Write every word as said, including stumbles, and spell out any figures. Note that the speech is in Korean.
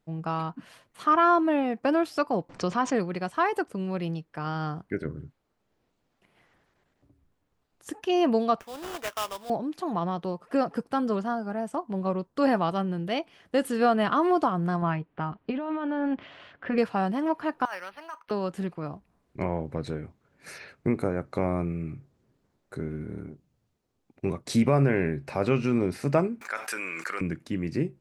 뭔가 사람을 빼놓을 수가 없죠. 사실 우리가 사회적 동물이니까. 그죠, 그죠. 특히 뭔가 돈이 내가 너무 엄청 많아도 극, 극단적으로 생각을 해서 뭔가 로또에 맞았는데 내 주변에 아무도 안 남아 있다. 이러면은 그게 과연 행복할까? 이런 생각도 들고요. 어, 맞아요. 그러니까 약간 그 뭔가 기반을 다져주는 수단 같은 그런 느낌이지.